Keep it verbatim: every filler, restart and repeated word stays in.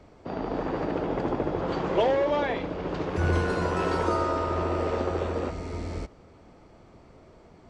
Lower away.